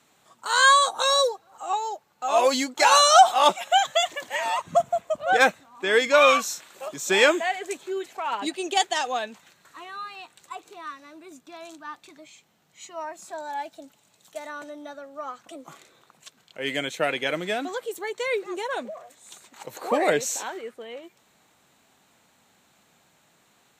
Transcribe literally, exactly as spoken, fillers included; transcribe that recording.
Oh, oh, oh, oh. Oh, you got oh. oh. Yeah, there he goes. You see him? That is a huge frog. You can get that one. I only, I can. I'm just getting back to the sh shore so that I can get on another rock. And. Are you going to try to get him again? But look, he's right there. You can get him. Of course. Of course. Obviously.